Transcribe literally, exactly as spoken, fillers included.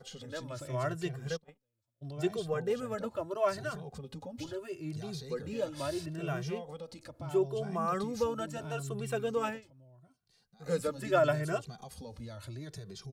मसवाड़ जे घर जेको वॾे में वॾो कमरो आहे न उन में एॾी वॾी अलमारी ॾिनल आहे जो को माण्हू बि उन जे अंदर सुम्ही सघंदो आहे। गज़ब जी ॻाल्हि आहे न।